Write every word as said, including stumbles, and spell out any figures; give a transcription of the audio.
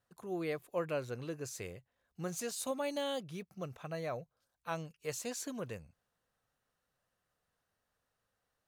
Microwave अर्डारजों लोगोसे मोनसे समायना गिफ्ट मोनफानायाव आं एसे सोमोदों।